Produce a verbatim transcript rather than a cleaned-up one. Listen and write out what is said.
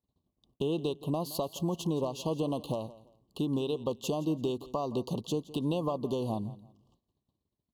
ਇਹ ਦੇਖਣਾ ਸੱਚਮੁੱਚ ਨਿਰਾਸ਼ਾਜਨਕ ਹੈ ਕਿ ਮੇਰੇ ਬੱਚਿਆਂ ਦੀ ਦੇਖਭਾਲ ਦੇ ਖਰਚੇ ਕਿੰਨੇ ਵੱਧ ਗਏ ਹਨ।